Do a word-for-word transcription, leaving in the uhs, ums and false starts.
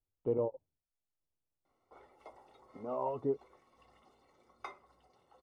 Pero, no, que